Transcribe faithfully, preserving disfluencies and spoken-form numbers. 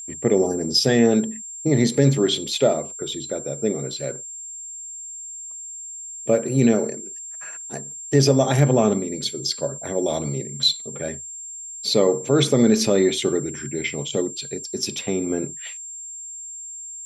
He put a line in the sand, and he's been through some stuff because he's got that thing on his head. But, you know, I, there's a lot, I have a lot of meanings for this card. I have a lot of meanings, okay? So first I'm going to tell you sort of the traditional. So it's, it's, it's attainment.